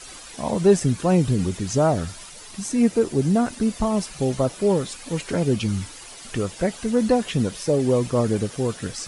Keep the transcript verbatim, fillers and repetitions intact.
All this inflamed him with desire to see if it would not be possible by force or stratagem to effect the reduction of so well guarded a fortress.